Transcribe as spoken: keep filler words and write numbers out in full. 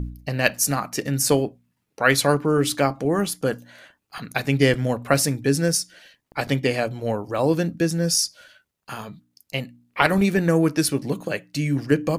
And that's not to insult Bryce Harper or Scott Boras, but um, I think they have more pressing business. I think they have more relevant business. Um, and I don't even know what this would look like. Do you rip up